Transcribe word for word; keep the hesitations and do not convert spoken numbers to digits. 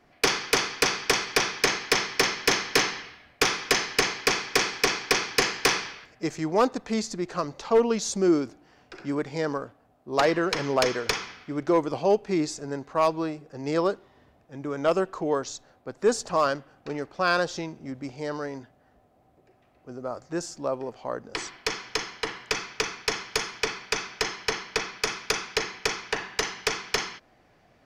If you want the piece to become totally smooth, you would hammer lighter and lighter. You would go over the whole piece and then probably anneal it and do another course. But this time, when you're planishing, you'd be hammering with about this level of hardness.